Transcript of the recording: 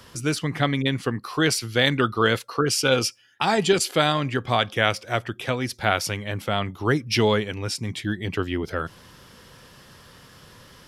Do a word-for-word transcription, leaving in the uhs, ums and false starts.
This one coming in from Chris Vandergriff. Chris says, I just found your podcast after Kelly's passing and found great joy in listening to your interview with her.